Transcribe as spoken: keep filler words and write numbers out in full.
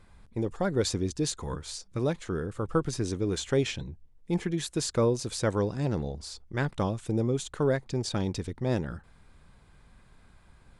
In the progress of his discourse, the lecturer, for purposes of illustration, introduced the skulls of several animals, mapped off in the most correct and scientific manner.